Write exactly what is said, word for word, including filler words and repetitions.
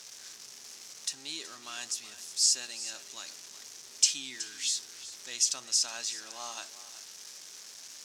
To me, it reminds me of setting up like tiers based on the size of your lot.